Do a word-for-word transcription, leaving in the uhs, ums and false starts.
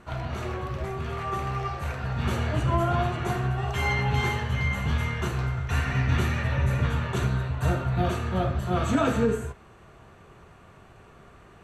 違うです。